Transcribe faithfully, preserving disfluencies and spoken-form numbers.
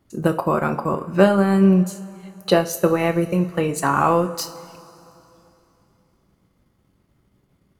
the quote unquote villains, just the way everything plays out.